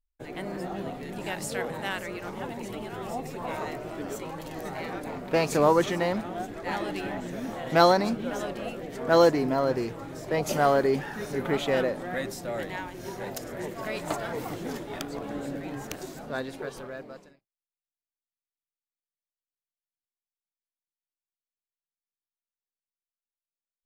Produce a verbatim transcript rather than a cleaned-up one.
And you got to start with that, or you don't have anything else. Thanks. And what was your name? Melody. Melanie? Melody. Melody, Melody. Thanks, Melody. We appreciate it. Great story. Great stuff. So I just press the red button.